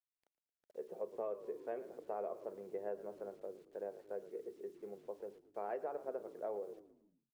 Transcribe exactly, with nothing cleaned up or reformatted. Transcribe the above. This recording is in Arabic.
تحطها فاهم تحطها على اكتر من جهاز مثلا، فبالتالي هتحتاج اس اس دي منفصل. فعايز اعرف هدفك الاول،